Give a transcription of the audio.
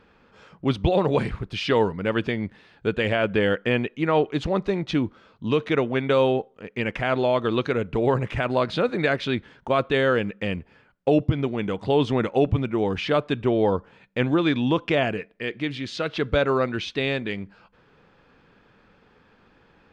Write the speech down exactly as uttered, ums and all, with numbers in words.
was blown away with the showroom and everything that they had there. And, you know, it's one thing to look at a window in a catalog or look at a door in a catalog. It's another thing to actually go out there and, and open the window, close the window, open the door, shut the door, and really look at it. It gives you such a better understanding